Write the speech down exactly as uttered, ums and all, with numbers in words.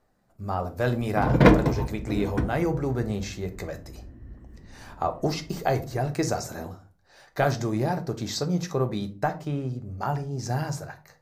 Mal veľmi rád, pretože kvitli jeho najobľúbenejšie kvety. A už ich aj v diaľke zazrel. Každú jar totiž slniečko robí taký malý zázrak.